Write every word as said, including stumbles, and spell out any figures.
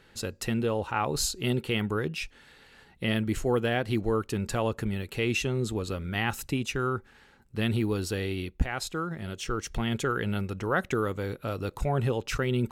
It's at Tyndale House in Cambridge. And before that, he worked in telecommunications, was a math teacher. Then he was a pastor and a church planter, and then the director of a, uh, the Cornhill Training